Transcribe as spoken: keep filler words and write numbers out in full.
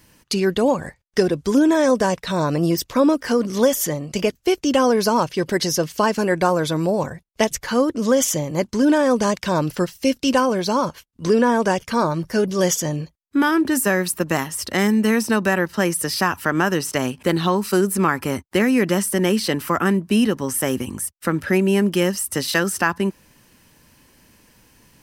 to your door. Go to Blue Nile dot com and use promo code LISTEN to get fifty dollars off your purchase of five hundred dollars or more. That's code LISTEN at Blue Nile dot com for fifty dollars off. Blue Nile dot com, code LISTEN. Mom deserves the best, and there's no better place to shop for Mother's Day than Whole Foods Market. They're your destination for unbeatable savings, from premium gifts to show-stopping.